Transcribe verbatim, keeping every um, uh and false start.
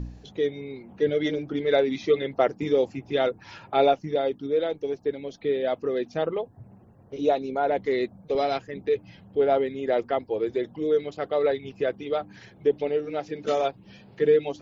Que, que no viene un Primera División en partido oficial a la ciudad de Tudela, entonces tenemos que aprovecharlo y animar a que toda la gente pueda venir al campo. Desde el club hemos sacado la iniciativa de poner unas entradas, creemos,